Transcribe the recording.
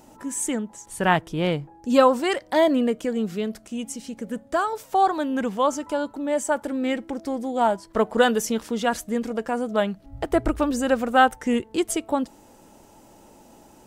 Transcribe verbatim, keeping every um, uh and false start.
que sente. Será que é? E ao ver Annie naquele evento, Kitty fica de tal forma nervosa que ela começa a tremer por todo o lado, procurando assim refugiar-se dentro da casa de banho. Até porque vamos dizer a verdade que Itzy, quando